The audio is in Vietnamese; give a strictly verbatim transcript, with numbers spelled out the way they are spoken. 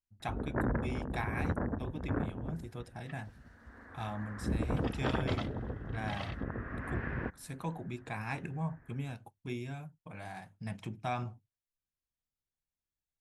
Trong cái copy cái tôi có tìm hiểu á, thì tôi thấy là ờ, mình sẽ chơi là cục sẽ có cục bi cái đúng không, giống như là cục bi á, gọi là nằm trung tâm.